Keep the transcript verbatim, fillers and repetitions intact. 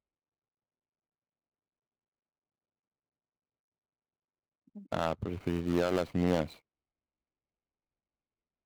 Ah, preferiría las mías.